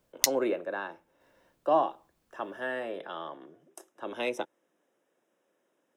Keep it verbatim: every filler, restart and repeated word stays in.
ห้องเรียนก็ได้ก็ทำให้ทำให้